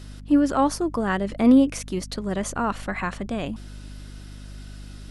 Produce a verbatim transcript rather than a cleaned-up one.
He was also glad of any excuse to let us off for half a day.